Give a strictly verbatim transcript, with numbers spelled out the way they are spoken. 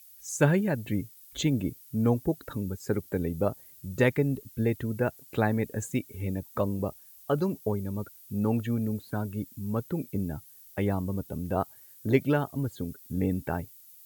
ꯁꯍ꯭ꯌꯥꯗ꯭ꯔꯤ ꯆꯤꯡꯒꯤ ꯅꯣꯡꯄꯣꯛ ꯊꯪꯕ ꯁꯔꯨꯛꯇ ꯂꯩꯕ ꯗꯦꯛꯀꯥꯟ ꯄ꯭ꯂꯦꯇꯨꯗ ꯀ꯭ꯂꯥꯏꯃꯦꯠ ꯑꯁꯤ ꯍꯦꯟꯅ ꯀꯪꯕ, ꯑꯗꯨꯝ ꯑꯣꯏꯅꯃꯛ ꯅꯣꯡꯖꯨ ꯅꯨꯡꯁꯥꯒꯤ ꯃꯇꯨꯡ ꯏꯟꯅ ꯑꯌꯥꯝꯕ ꯃꯇꯝꯗ ꯂꯤꯛꯂꯥ ꯑꯃꯁꯨꯡ ꯂꯦꯟ ꯇꯥꯏ꯫